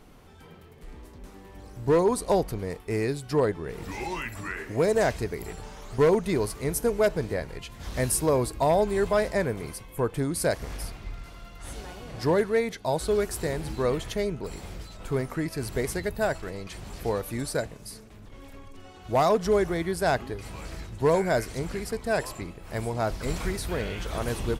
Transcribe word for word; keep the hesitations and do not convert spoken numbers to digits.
Bro's ultimate is Droid Rage. Droid Rage. When activated, Bro deals instant weapon damage and slows all nearby enemies for two seconds. Droid Rage also extends Bro's Chain Blade to increase his basic attack range for a few seconds. While Droid Rage is active, Bro has increased attack speed and will have increased range on his whip